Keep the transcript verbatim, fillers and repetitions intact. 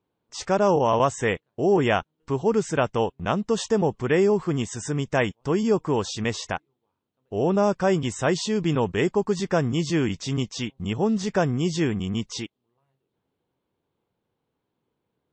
力を合わせ、王やプホルスらと何としてもプレーオフに進みたいと意欲を示した。オーナー会議最終日の米国時間にじゅういちにち、日本時間にじゅうににち。